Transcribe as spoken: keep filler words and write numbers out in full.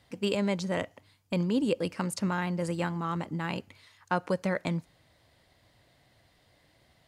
The image that immediately comes to mind is a young mom at night up with their infant